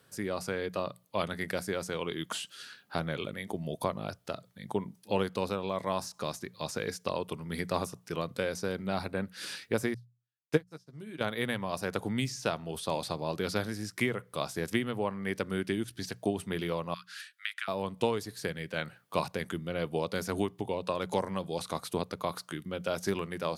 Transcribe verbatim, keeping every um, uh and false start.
käsiaseita, ainakin käsiase oli yksi hänellä niin kuin mukana, että niin kuin oli todella raskaasti aseistautunut mihin tahansa tilanteeseen nähden. Ja siis Teksasissa myydään enemmän aseita kuin missään muussa osavaltiossa, se siis kirkkaasti, että viime vuonna niitä myytiin yksi pilkku kuusi miljoonaa, mikä on toisiksi eniten kaksikymmentä vuoteen. Se huippukohta oli koronavuosi kaksituhattakaksikymmentä, että silloin niitä